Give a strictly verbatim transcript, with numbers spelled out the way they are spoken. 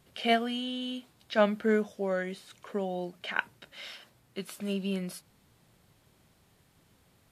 Kelly Jumper Horse Curl Cap. It's navy and